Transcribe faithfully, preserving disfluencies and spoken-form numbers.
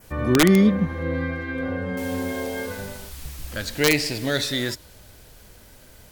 greed. God's grace, His mercy is